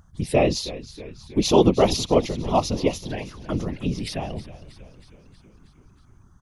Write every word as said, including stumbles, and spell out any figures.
He says, "We saw the Brest squadron pass us yesterday under an easy sail."